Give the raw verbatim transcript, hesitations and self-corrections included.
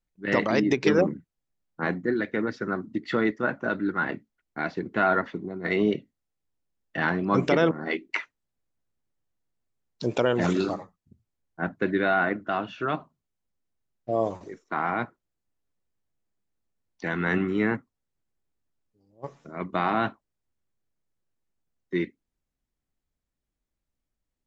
طب باقي عد كده. ثم. هعدل لك يا باشا، انا بديك شوية وقت قبل ما اعد عشان تعرف ان انا ايه، يعني انت موجب راجل، معاك. انت راجل يلا، محترم. هبتدي بقى اعد: عشرة، اه. تسعة، تمانية، سبعة، ستة.